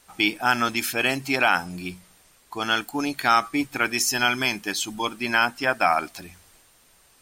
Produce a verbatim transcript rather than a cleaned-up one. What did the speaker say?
I capi hanno differenti ranghi, con alcuni capi tradizionalmente subordinati ad altri.